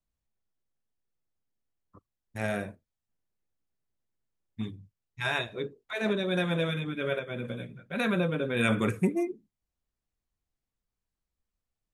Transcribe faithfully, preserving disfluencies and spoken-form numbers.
হ্যাঁ। হুম। হ্যাঁ, ওই প্যারা প্যারা প্যারা প্যারা প্যারা প্যারা প্যারা প্যারা প্যারা প্যারা প্যারা প্যারা প্যারা প্যারা এরম করে